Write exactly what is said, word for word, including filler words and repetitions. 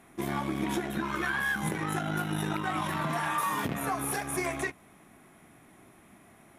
So sexy and